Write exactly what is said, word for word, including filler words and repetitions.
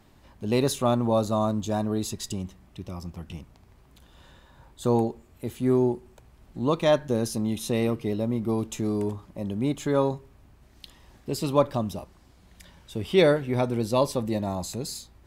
The latest run was on January sixteenth, two thousand thirteen. So if you look at this and you say, okay, let me go to endometrial, this is what comes up. So here you have the results of the analysis.